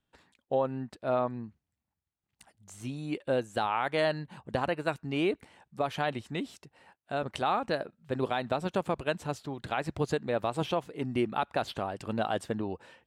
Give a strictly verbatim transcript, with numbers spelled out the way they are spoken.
Und ähm, sie äh, sagen, und da hat er gesagt, nee, wahrscheinlich nicht. Äh, klar, der, wenn du rein Wasserstoff verbrennst, hast du dreißig Prozent mehr Wasserstoff in dem Abgasstrahl drin, als wenn du